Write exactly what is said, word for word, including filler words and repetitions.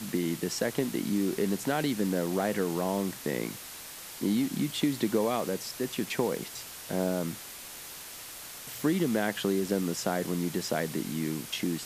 be the second that you, and it's not even a right or wrong thing. You you choose to go out. That's that's your choice. Um, freedom actually is on the side when you decide that you choose